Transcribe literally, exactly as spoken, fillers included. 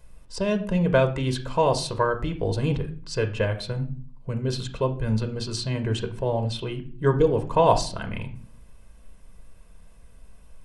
"Sad thing about these costs of our peoples, ain't it?" said Jackson, when Missus Clubpins and Missus Sanders had fallen asleep. "Your bill of costs, I mean."